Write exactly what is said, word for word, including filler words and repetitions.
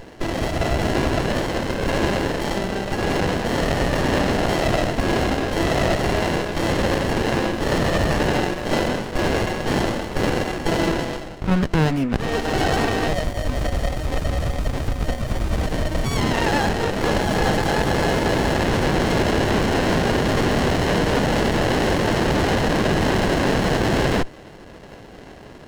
Unanime.